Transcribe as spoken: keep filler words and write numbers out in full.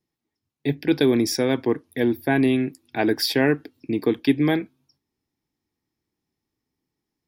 Es protagonizada por Elle Fanning, Alex Sharp, Nicole Kidman